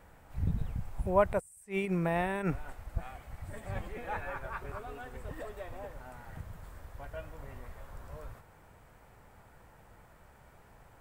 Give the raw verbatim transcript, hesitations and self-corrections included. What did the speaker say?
What a scene, man.